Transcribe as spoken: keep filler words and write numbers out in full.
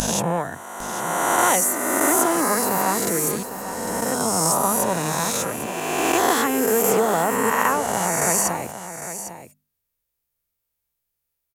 more. Plus, works in factories, responsible manufacturing. Get the high-end goods you love without the price tag.